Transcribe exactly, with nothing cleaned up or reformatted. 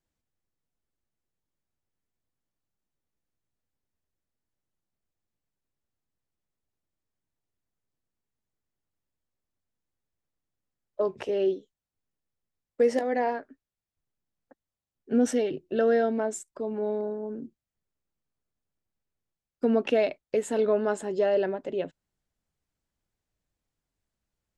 Ok, pues ahora, no sé, lo veo más como, como que es algo más allá de la materia.